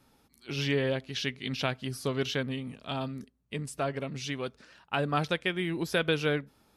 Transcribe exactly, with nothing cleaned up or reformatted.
žije jakýsi inšaký sovršený um, Instagram život. Ale máš takedy u sebe, že